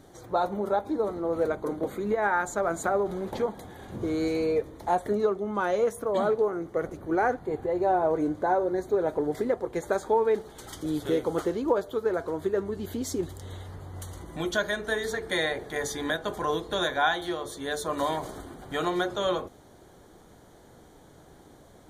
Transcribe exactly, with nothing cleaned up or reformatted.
Vas muy rápido en lo de la crombofilia, has avanzado mucho. Eh, ¿Has tenido algún maestro o algo en particular que te haya orientado en esto de la crombofilia? Porque estás joven y sí. que, como te digo, esto de la crombofilia es muy difícil. Mucha gente dice que, que si meto producto de gallos y eso no. Yo no meto